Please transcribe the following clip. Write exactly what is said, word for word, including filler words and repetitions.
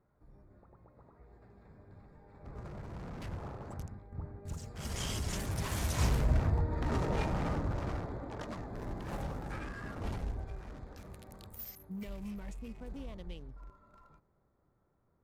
No mercy for the enemy.